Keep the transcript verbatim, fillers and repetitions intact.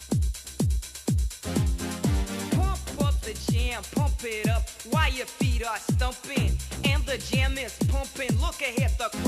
Pump up the jam, pump it up while your feet are stumping, and the jam is pumping. Look ahead, the